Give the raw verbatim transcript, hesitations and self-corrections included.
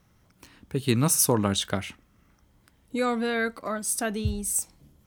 Peki nasıl sorular çıkar? Your work or studies.